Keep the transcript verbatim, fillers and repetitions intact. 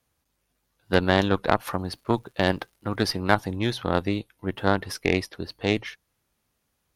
The man looked up from his book and, noticing nothing newsworthy, returned his gaze to his page.